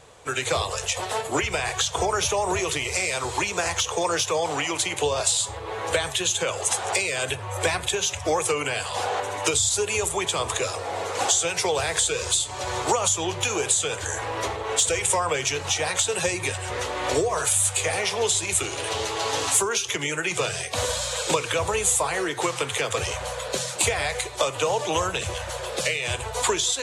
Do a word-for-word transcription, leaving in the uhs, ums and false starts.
College. RE/MAX Cornerstone Realty and RE/MAX Cornerstone Realty Plus. Baptist Health and Baptist Ortho Now. The City of Wetumpka. Central Access. Russell Do-It Center. State Farm Agent Jackson Hagan. Wharf Casual Seafood. First Community Bank. Montgomery Fire Equipment Company. C A C Adult Learning. And Precision.